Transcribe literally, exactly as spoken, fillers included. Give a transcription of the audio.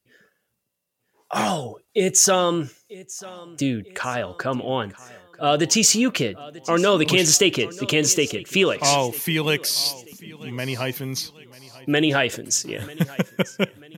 Oh, it's um, it's um, dude, it's, Kyle, come dude, on, Kyle, come uh, the T C U kid, uh, the or no, the Kansas State kid, the Kansas State kid, Felix. Oh, Felix, many hyphens, many hyphens, yeah.